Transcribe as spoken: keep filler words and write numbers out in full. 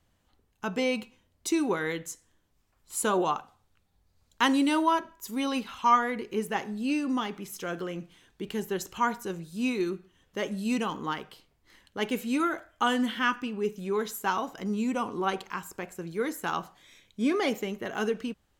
A big two words, so what? And you know what's really hard is that you might be struggling because there's parts of you that you don't like. Like if you're unhappy with yourself and you don't like aspects of yourself, you may think that other people